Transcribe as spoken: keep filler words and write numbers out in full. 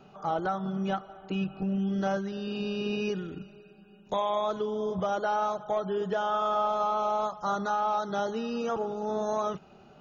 अलम यअतिकुम नज़ीर क़ालू बला क़द जाअना नज़ीरुन